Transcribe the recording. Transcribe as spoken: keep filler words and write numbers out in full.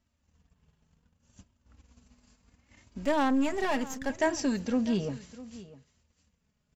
Да, мне нравится как танцуют другие.